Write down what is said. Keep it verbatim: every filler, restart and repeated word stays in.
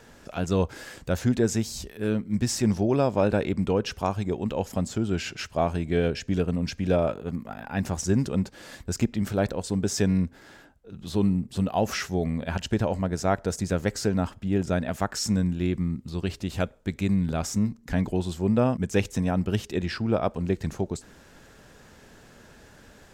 Also da fühlt er sich äh, ein bisschen wohler, weil da eben deutschsprachige und auch französischsprachige Spielerinnen und Spieler äh, einfach sind und das gibt ihm vielleicht auch so ein bisschen so ein, so ein Aufschwung. Er hat später auch mal gesagt, dass dieser Wechsel nach Biel sein Erwachsenenleben so richtig hat beginnen lassen. Kein großes Wunder. Mit sechzehn Jahren bricht er die Schule ab und legt den Fokus